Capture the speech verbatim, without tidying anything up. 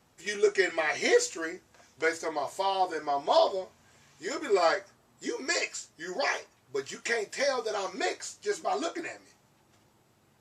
if you look at my history, based on my father and my mother, you'll be like, you mixed, you right, but you can't tell that I'm mixed just by looking at me.